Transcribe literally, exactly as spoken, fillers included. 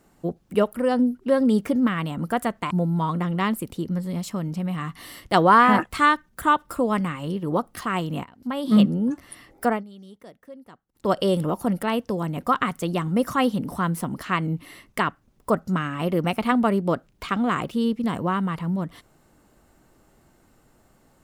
ยกเรื่องเรื่องนี้ขึ้นมาเนี่ยมันก็จะแตะมุมมองทางด้านสิทธิมนุษยชนใช่ไหมคะแต่ว่าถ้าครอบครัวไหนหรือว่าใครเนี่ยไม่เห็นกรณีนี้เกิดขึ้นกับตัวเองหรือว่าคนใกล้ตัวเนี่ยก็อาจจะยังไม่ค่อยเห็นความสำคัญกับกฎหมายหรือแม้กระทั่งบริบททั้งหลายที่พี่หน่อยว่ามาทั้งหมด